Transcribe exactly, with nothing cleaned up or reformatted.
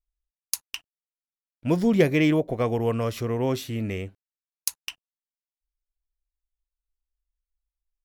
Mũthuri agĩrĩirwo kũgagũrwo na ũcũrũ rũcinĩ.